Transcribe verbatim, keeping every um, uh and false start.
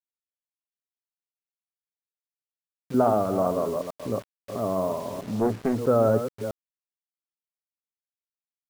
لا لا لا لا لا. آه ممكن انت.